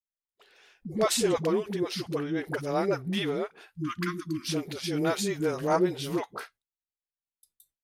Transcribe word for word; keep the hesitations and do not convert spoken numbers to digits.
Va ser la penúltima supervivent catalana viva del camp de concentració nazi de Ravensbrück.